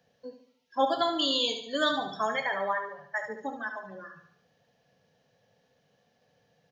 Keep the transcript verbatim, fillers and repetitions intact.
เขาก็ต้องมีเรื่องของเขาในแต่ละวันแต่ทุกคนมาตรงเวลา